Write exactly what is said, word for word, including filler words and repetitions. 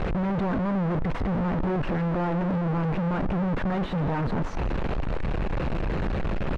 no doubt many would be spent like water and by limiting ones who might give information about us.